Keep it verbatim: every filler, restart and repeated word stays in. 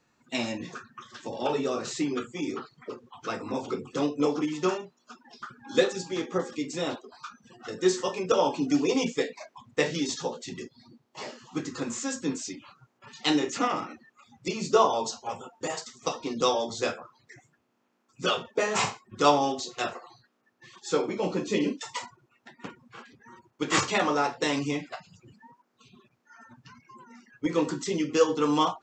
And for all of y'all that seem to feel like a motherfucker don't know what he's doing, let this be a perfect example that this fucking dog can do anything that he is taught to do. With the consistency and the time, these dogs are the best fucking dogs ever. The best dogs ever. So we're going to continue with this Camelot thing here. We're going to continue building them up.